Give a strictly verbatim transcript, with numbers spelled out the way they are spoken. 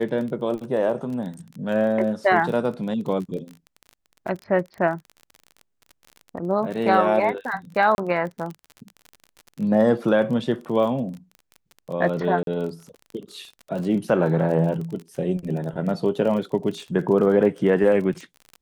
Time पे call किया यार तुमने। मैं अच्छा सोच रहा था तुम्हें ही कॉल करूं। अच्छा अच्छा। चलो, अरे क्या हो गया यार, ऐसा? क्या हो गया ऐसा? नए फ्लैट में शिफ्ट हुआ हूँ और अच्छा। अ, सब कुछ अजीब सा लग रहा है यार, कुछ सही नहीं लग रहा है। मैं सोच रहा हूँ इसको कुछ डेकोर वगैरह किया जाए कुछ।